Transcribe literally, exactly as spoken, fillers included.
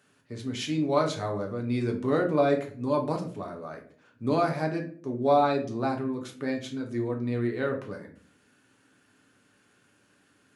His machine was, however, neither bird-like nor butterfly-like, nor had it the wide lateral expansion of the ordinary airplane.